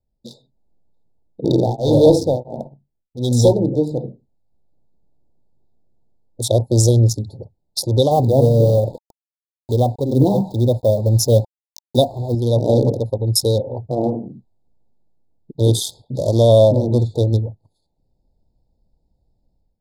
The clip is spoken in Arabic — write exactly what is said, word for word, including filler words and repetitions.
اللعيب لسه من السالم الدوسري. مش عارف ازاي نسيته بقى، اصل بيلعب آه، بيلعب كل فترات كبيرة فبنساه. لا أنا قصدي بيلعب كل فترة فبنساه. اه ماشي، ده على الدور التاني بقى.